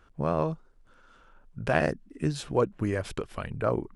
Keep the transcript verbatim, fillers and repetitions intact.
Well, that is what we have to find out.